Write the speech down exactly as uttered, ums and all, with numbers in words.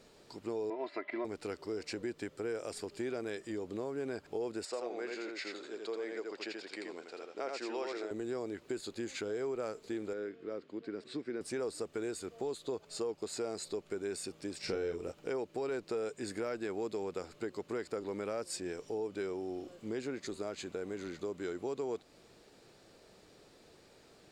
Ukupno osam kilometara koje će biti preasfaltirane i obnovljene, ovdje samo u Međuliću je to negdje oko četiri kilometara. Znači uloženo je milijon i petsto tisuća eura, tim da je grad Kutina sufinancirao sa pedeset posto sa oko sedamsto pedeset tisuća eura. Evo, pored izgradnje vodovoda preko projekta aglomeracije ovdje u Međuliću, znači da je Međulić dobio i vodovod,